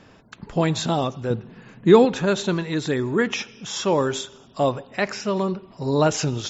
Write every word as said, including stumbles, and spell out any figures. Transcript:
points out that the Old Testament is a rich source of excellent lessons